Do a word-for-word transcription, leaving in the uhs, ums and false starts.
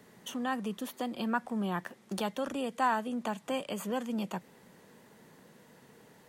Gaitasunak dituzten emakumeak, jatorri eta adin tarte ezberdinetako.